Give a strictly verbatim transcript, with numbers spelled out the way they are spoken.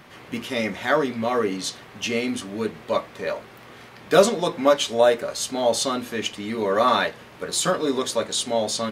became Harry Murray's James Wood bucktail. Doesn't look much like a small sunfish to you or I, but it certainly looks like a small sunfish